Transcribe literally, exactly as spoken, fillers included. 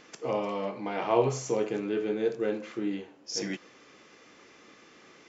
uh my house so I can live in it rent free.